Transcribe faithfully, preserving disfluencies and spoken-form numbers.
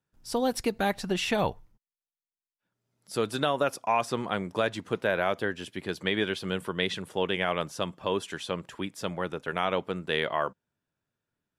So let's get back to the show. So, Danelle, that's awesome. I'm glad you put that out there just because maybe there's some information floating out on some post or some tweet somewhere that they're not open. They are